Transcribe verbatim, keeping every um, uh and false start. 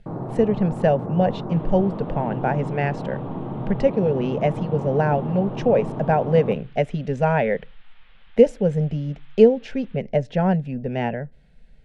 considered himself much imposed upon by his master, particularly as he was allowed no choice about living as he desired. This was indeed ill treatment as John viewed the matter.